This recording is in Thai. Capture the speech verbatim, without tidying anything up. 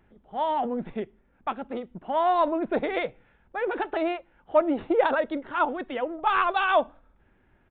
พ่อมึงสิปกติพ่อมึงสิไม่ปกติคนเหี้ยอะไรกินข้าวก๋วยเตี๋ยวบ้าเปล่า